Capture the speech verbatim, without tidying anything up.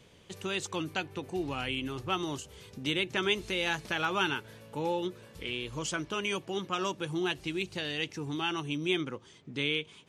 Esto es Contacto Cuba y nos vamos directamente hasta La Habana con eh, José Antonio Pompa López, un activista de derechos humanos y miembro de